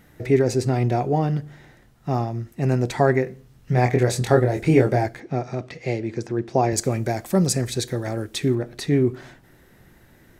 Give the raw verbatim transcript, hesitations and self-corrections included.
I P address is nine dot one, um, and then the target M A C address and target I P are back uh, up to A because the reply is going back from the San Francisco router to, to